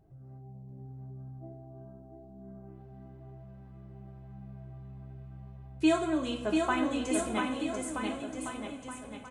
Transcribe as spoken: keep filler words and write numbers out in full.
Feel the relief of finally disconnecting.